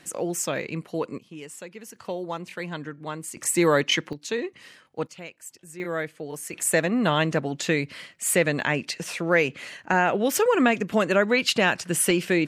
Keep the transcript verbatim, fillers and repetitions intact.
It's also important here. So give us a call, one three hundred one six zero two two two, or text zero four six seven nine two two seven eight three. Uh, I also want to make the point that I reached out to the seafood